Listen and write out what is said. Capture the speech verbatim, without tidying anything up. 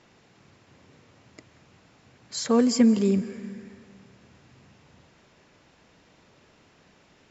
соль земли.